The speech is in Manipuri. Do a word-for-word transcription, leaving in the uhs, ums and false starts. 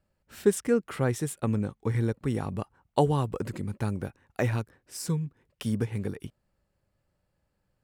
ꯐꯤꯁꯀꯦꯜ ꯀ꯭ꯔꯥꯏꯁꯤꯁ ꯑꯃꯅ ꯑꯣꯏꯍꯜꯂꯛꯄ ꯌꯥꯕ ꯑꯋꯥꯕ ꯑꯗꯨꯒꯤ ꯃꯇꯥꯡꯗ ꯑꯩꯍꯥꯛ ꯁꯨꯝ ꯀꯤꯕ ꯍꯦꯟꯒꯠꯂꯛꯏ ꯫